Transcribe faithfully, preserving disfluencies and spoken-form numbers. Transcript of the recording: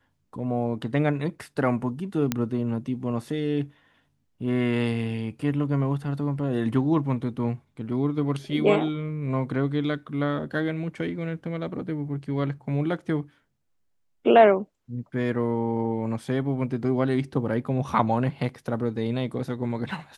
como que tengan extra un poquito de proteína, tipo, no sé, eh, ¿qué es lo que me gusta harto comprar? El yogur, ponte tú, que el yogur de por sí Ya. igual no creo que la, la caguen mucho ahí con el tema de la proteína, porque igual es como un lácteo, Claro. pero no sé, pues ponte tú, igual he visto por ahí como jamones extra proteína y cosas como que no,